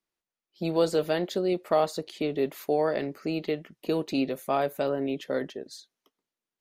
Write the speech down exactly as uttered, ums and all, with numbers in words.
He was eventually prosecuted for and pleaded guilty to five felony charges.